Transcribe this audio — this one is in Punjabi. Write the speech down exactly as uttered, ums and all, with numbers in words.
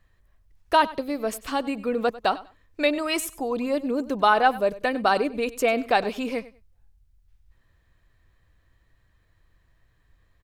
ਘੱਟ ਵਿਵਸਥਾ ਦੀ ਗੁਣਵੱਤਾ ਮੈਨੂੰ ਇਸ ਕੋਰੀਅਰ ਨੂੰ ਦੁਬਾਰਾ ਵਰਤਣ ਬਾਰੇ ਬੇਚੈਨ ਕਰ ਰਹੀ ਹੈ।